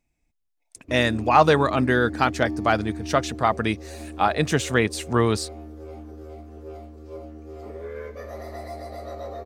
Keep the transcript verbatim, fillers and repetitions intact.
And while they were under contract to buy the new construction property, uh, interest rates rose